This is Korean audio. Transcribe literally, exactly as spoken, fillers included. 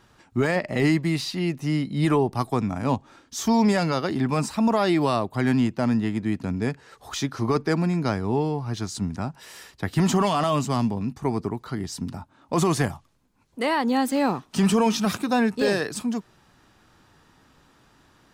왜 A, B, C, D, E로 바꿨나요? 수미양가가 일본 사무라이와 관련이 있다는 얘기도 있던데 혹시 그것 때문인가요? 하셨습니다. 자, 김초롱 아나운서 한번 풀어보도록 하겠습니다. 어서 오세요. 네, 안녕하세요. 김초롱 씨는 학교 다닐 때 예. 성적